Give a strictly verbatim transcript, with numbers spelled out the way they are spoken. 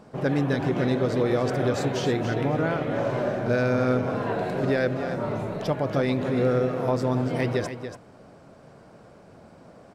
De mindenképpen igazolja azt, hogy a szükség megvan rá. Ugye csapataink azon egyeztetnek.